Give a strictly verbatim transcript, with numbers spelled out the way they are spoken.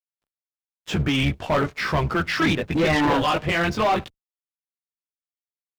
to be part of Trunk or Treat. I think yeah. that's what a lot of parents and a lot of